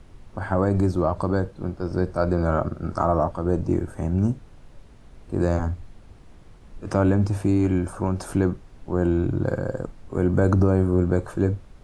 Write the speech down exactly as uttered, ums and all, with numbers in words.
وحواجز وعقبات، وانت ازاي تعدي من الع- على العقبات دي، فاهمني كده يعني. اتعلمت فيه الفرونت فليب وال والباك دايف والباك فليب.